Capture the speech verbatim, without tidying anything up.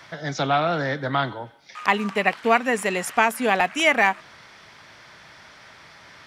ensalada de, de mango. Al interactuar desde el espacio a la Tierra,